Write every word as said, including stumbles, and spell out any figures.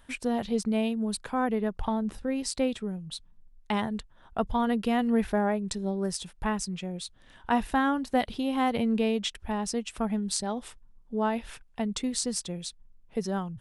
that his name was carded upon three staterooms, and, upon again referring to the list of passengers, I found that he had engaged passage for himself, wife, and two sisters, his own.